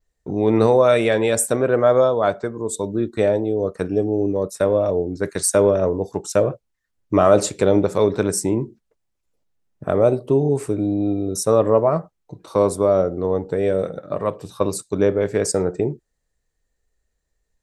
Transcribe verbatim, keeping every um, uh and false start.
وان هو يعني يستمر معاه بقى واعتبره صديق يعني، واكلمه ونقعد سوا او نذاكر سوا او نخرج سوا. ما عملش الكلام ده في اول ثلاث سنين. عملته في السنة الرابعة، كنت خلاص بقى اللي هو انت ايه، قربت تخلص الكلية بقى فيها سنتين.